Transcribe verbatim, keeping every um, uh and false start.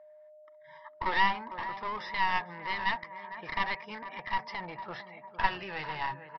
Orain, autobusean denak elkarrekin ekartzen dituzte, aldi berean.